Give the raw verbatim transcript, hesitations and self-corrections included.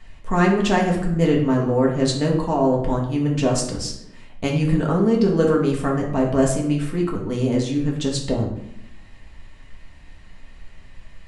Crime which I have committed, my lord, has no call upon human justice, and you can only deliver me from it by blessing me frequently, as you have just done.